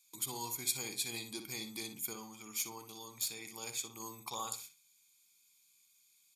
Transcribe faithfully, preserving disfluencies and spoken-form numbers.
Box office hits and independent films are shown alongside lesser-known classics.